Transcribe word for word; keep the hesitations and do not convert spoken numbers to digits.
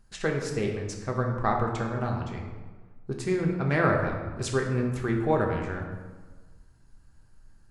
Illustrated statements covering proper terminology. The tune America is written in three-quarter measure.